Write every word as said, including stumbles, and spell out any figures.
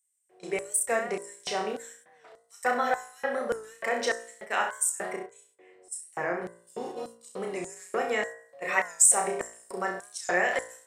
dibebaskan dengan jaminan. Mahkamah Rakyat membebankan jaminan ke atas Ketik sementara menunggu untuk mendengar keduanya terhadap sabitan hukuman penjara